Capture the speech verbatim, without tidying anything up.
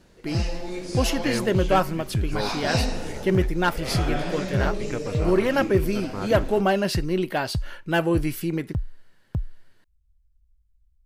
Πώς σχετίζεται με το άθλημα της πυγμαχίας και με την άθληση γενικότερα? Μπορεί ένα παιδί ή ακόμα ένας ενήλικας να βοηθηθεί με την